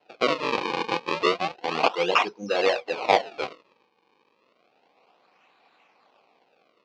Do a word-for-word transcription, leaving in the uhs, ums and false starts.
en la escuela secundaria de Hopton.